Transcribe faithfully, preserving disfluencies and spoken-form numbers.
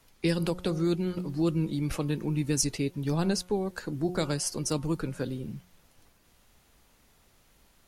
Ehrendoktorwürden wurden ihm von den Universitäten Johannesburg, Bukarest und Saarbrücken verliehen.